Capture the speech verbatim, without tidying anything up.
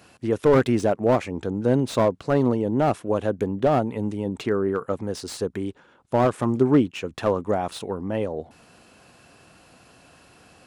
The authorities at Washington then saw plainly enough what had been done in the interior of Mississippi, far from the reach of telegraphs or mail.